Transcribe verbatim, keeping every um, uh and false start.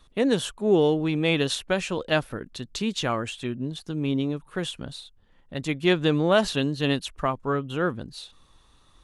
In the school, we made a special effort to teach our students the meaning of Christmas and to give them lessons in its proper observance.